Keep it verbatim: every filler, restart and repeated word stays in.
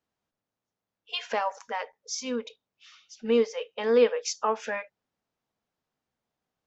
He felt that Seuss's music and lyrics offered